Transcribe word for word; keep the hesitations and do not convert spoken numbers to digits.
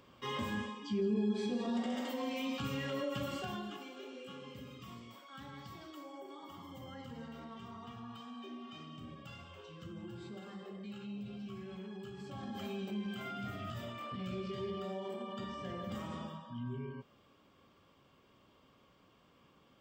就算你就算你爱情我模样，就算你就算你陪着我身旁。